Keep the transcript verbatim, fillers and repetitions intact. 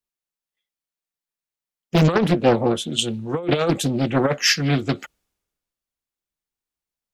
They mounted their horses and rode out in the direction of the